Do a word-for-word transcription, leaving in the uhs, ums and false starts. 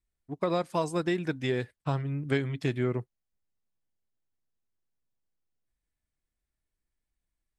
Bu kadar fazla değildir diye tahmin ve ümit ediyorum.